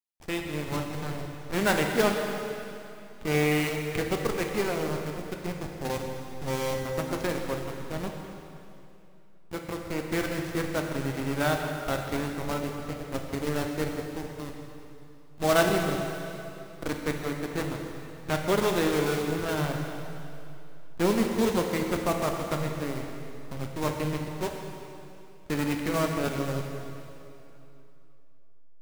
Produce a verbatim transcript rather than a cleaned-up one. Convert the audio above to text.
Sí, en una legión que, que fue protegida durante mucho tiempo por, por la Santa Sede, por el Vaticano, yo creo que pierde cierta credibilidad al querer tomar decisiones, al querer hacer discursos moralistas respecto a este tema. Me acuerdo de una de un discurso que hizo el Papa justamente cuando estuvo aquí en México, se dirigió hacia los